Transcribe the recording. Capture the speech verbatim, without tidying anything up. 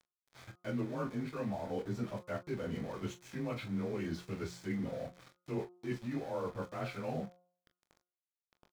And the warm intro model isn't effective anymore. There's too much noise for the signal. So if you are a professional,